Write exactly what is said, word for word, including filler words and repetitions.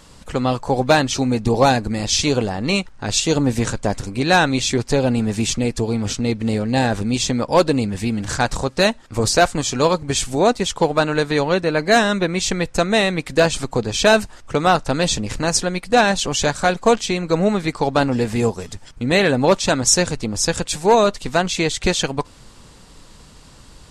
כלומר קורבן שהוא מדורג מהשיר לעני, השיר מביא חטאת רגילה, מי שיותר עני מביא שני תורים או שני בני יונה, ומי שמאוד עני מביא מנחת חוטא. והוספנו שלא רק בשבועות יש קורבן עולה ויורד, אלא גם במי שמטמא מקדש וקודשיו, כלומר טמא שנכנס למקדש או שאכל קודשים, גם הוא מביא קורבן עולה ויורד. ממילא למרות שהמסכת היא מסכת שבועות, כיוון שיש קשר ב...